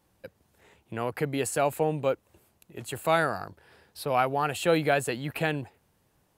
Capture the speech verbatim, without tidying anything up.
You know, it could be a cell phone, but it's your firearm. So I want to show you guys that you can